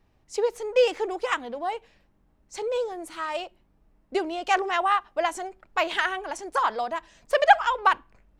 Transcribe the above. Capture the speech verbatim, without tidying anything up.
ชีวิตฉันดีขึ้นทุกอย่างเลยด้วยฉันมีเงินใช้เดี๋ยวนี้แกรู้ไหมว่าเวลาฉันไปห้างแล้วฉันจอดรถอะฉันไม่ต้องเอาบัตร